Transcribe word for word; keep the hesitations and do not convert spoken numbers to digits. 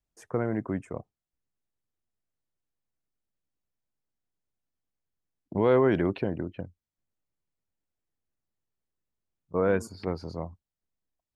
C'est quand même les couilles, tu vois. Ouais, ouais, il est ok, il est ok. Ouais, c'est ça, c'est ça.